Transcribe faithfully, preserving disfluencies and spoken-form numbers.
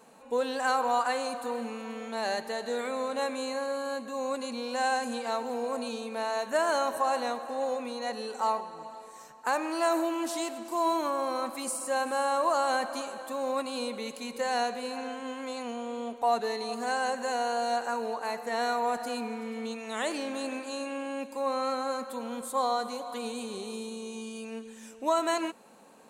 قل أرأيتم ما تدعون من دون الله أروني ماذا خلقوا من الأرض أم لهم شرك في السماوات ائتوني بكتاب من قبل هذا أو أثارة من علم إن كنتم صادقين ومن